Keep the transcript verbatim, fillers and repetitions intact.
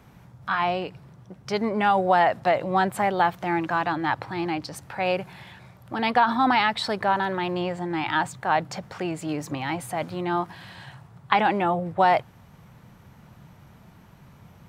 I didn't know what, but once I left there and got on that plane, I just prayed. When I got home, I actually got on my knees and I asked God to please use me. I said, you know, I don't know what